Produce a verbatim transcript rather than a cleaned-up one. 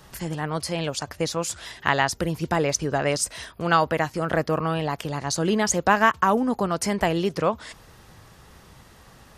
de la noche en los accesos a las principales ciudades. Una operación retorno en la que la gasolina se paga a uno con ochenta el litro.